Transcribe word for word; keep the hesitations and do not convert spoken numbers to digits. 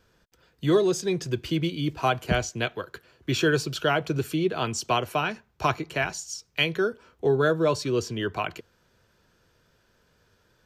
You're listening to the P B E Podcast Network. Be sure to subscribe to the feed on Spotify, Pocket Casts, Anchor, or wherever else you listen to your podcast.